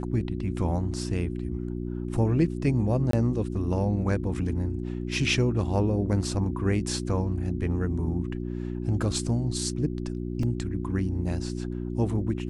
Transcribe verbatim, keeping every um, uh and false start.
quick-witted Yvonne saved him, for lifting one end of the long web of linen, she showed a hollow when some great stone had been removed, and Gaston slipped into the green nest, over which